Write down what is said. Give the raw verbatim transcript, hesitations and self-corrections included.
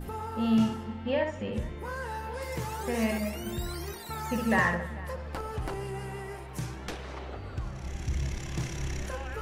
Y, y así. Eh, sí, claro.